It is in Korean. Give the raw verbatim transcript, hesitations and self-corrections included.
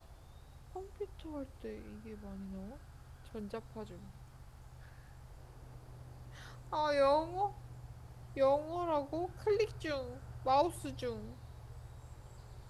컴퓨터 할 때 이게 많이 나와? 전자파 중. 아, 영어? 영어라고? 클릭 중, 마우스 중.